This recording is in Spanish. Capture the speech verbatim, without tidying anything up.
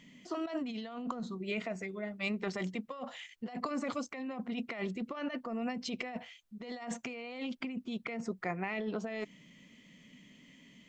Es un mandilón con su vieja seguramente, o sea, el tipo da consejos que él no aplica, el tipo anda con una chica de las que él critica en su canal, o sea,